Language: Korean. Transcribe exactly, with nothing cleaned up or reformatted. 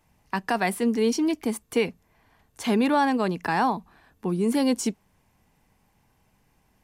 아까 말씀드린 심리 테스트 재미로 하는 거니까요. 뭐 인생의 집